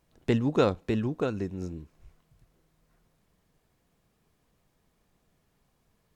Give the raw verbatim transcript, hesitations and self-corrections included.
Beluga, Beluga-Linsen.